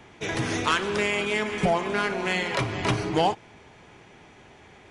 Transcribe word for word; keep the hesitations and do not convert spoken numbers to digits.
അന്നേയും പൊന്നണ്ണേ